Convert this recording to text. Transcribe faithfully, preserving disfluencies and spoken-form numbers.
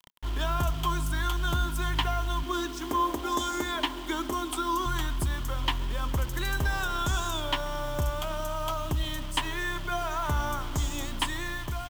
Я отпустил навсегда, но почему в голове, как он целует тебя, я проклинаю не тебя, не тебя.